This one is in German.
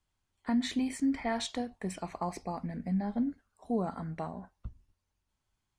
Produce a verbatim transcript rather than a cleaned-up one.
Anschließend herrschte, bis auf Ausbauten im Inneren, Ruhe am Bau.